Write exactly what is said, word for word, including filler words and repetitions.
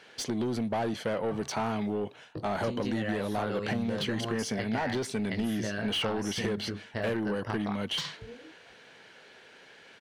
Losing body fat over time will uh, help alleviate a lot of the pain that you're experiencing, and not just in the knees, and the shoulders, hips, everywhere pretty much.